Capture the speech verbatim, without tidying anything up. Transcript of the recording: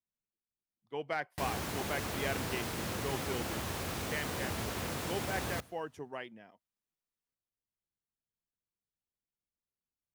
Go back five. Go back to the Adam Gase. Go Builders. Cam Cam. Go back that far to right now.